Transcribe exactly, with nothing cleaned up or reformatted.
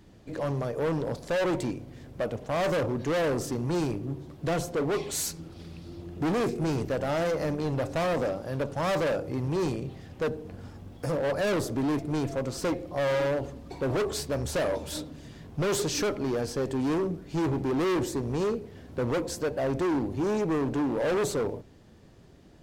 on my own authority, but the Father who dwells in me does the works. Believe me that I am in the Father, and the Father in me, that, or else believe me for the sake of the works themselves. Most assuredly I say to you, he who believes in me, the works that I do, he will do also.